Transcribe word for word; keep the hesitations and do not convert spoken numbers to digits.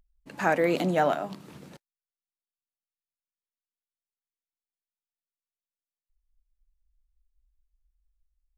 powdery, and yellow.